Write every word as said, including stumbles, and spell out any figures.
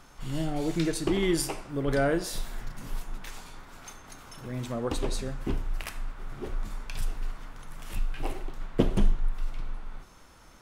Now we can get to these little guys. Arrange my workspace here.